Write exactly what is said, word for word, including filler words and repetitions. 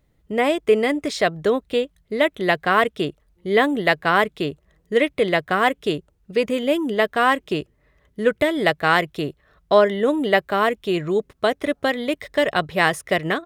नए तिङन्त शब्दों के लट् लकार के, लङ् लकार के, लृट् लकार के, विधिलिङ्ग लकार के, लुट्ल लकार के और लुङ् लकार के रूप पत्र पर लिख कर अभ्यास करना